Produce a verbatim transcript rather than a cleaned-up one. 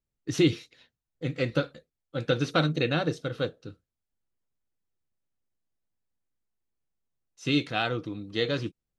Sí, en- ento- entonces para entrenar es perfecto. Sí, claro, tú llegas y